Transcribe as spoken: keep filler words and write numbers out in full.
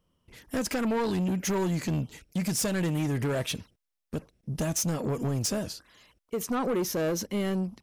That's kind of morally neutral. You can you could send it in either direction. But that's not what Wayne says. It's not what he says, and